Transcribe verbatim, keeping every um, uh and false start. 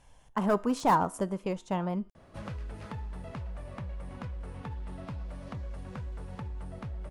"I hope we shall," said the fierce gentleman.